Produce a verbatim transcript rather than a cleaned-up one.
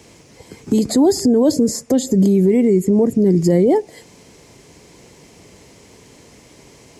Yettwassen wass n seṭṭac deg yebrir deg tmurt n Lezzayer.